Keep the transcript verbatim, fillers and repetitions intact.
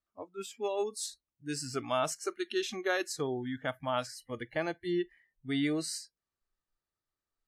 of those floats. This is a masks application guide, so you have masks for the canopy. We use